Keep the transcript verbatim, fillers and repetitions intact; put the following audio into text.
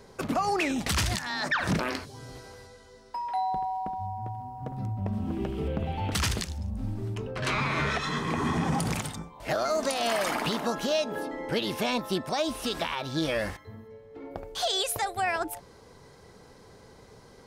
Pony! Hello there, people kids. Pretty fancy place you got here. He's the world's